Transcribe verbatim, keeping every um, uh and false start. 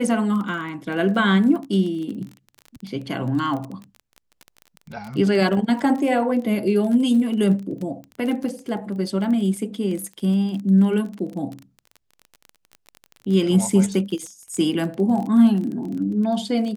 empezaron a, a entrar al baño y, y se echaron agua. Ya. Y regaron una cantidad de agua y te- iba un niño y lo empujó. Pero pues la profesora me dice que es que no lo empujó. Y él ¿Cómo fue eso? insiste que sí lo empujó. Ay, no, no sé ni